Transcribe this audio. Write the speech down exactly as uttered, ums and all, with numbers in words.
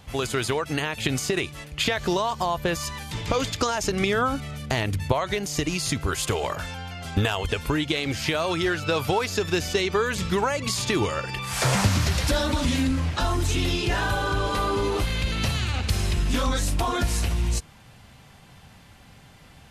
Bliss Resort in Action City, Check Law Office, Post Glass and Mirror, and Bargain City Superstore. Now with the pregame show, here's the voice of the Sabres, Greg Stewart. W O T O, your sports